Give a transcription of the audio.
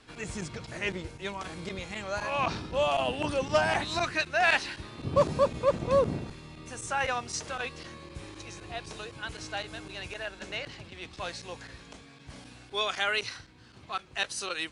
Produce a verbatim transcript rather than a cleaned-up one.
This is heavy. You might give me a hand with that. Oh, oh look at that! Look at that! To say I'm stoked is an absolute understatement. We're going to get out of the net and give you a close look. Well, Harry, I'm absolutely